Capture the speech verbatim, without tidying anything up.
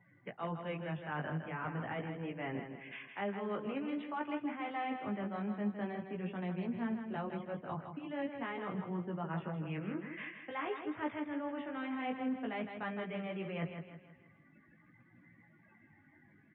Der aufregender Start ins Jahr mit all diesen Events. Also neben den sportlichen Highlights und der Sonnenfinsternis, die du schon erwähnt hast, glaube ich, wird es auch viele kleine und große Überraschungen geben. Vielleicht ein paar technologische Neuheiten, vielleicht spannende Dinge, die wir jetzt